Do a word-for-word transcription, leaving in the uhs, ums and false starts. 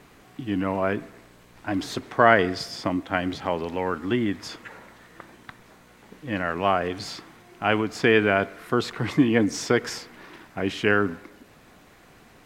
You know, I, I'm surprised sometimes how the Lord leads in our lives. I would say that First Corinthians six, I shared